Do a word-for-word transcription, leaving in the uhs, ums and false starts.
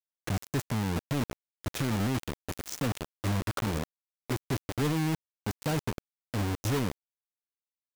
consistently repeated determination is essential in overcoming it. It's this willingness, decisiveness, and resilience